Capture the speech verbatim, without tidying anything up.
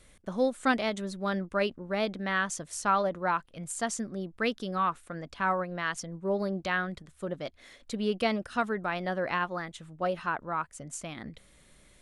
The whole front edge was one bright red mass of solid rock, incessantly breaking off from the towering mass and rolling down to the foot of it, to be again covered by another avalanche of white-hot rocks and sand.